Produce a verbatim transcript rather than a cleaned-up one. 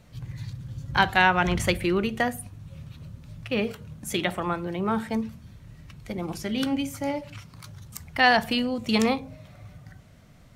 Acá van a ir seis figuritas que se irá formando una imagen. Tenemos el índice. Cada figu tiene